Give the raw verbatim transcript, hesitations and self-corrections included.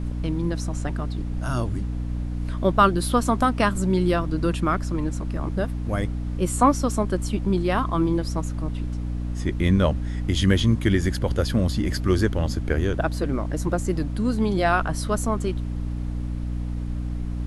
et mille neuf cent cinquante-huit. Ah oui. On parle de soixante-quinze milliards de Deutschmarks en mille neuf cent quarante-neuf. Ouais. Et cent soixante-huit milliards en mille neuf cent cinquante-huit. C'est énorme. Et j'imagine que les exportations ont aussi explosé pendant cette période. Absolument. Elles sont passées de douze milliards à soixante-huit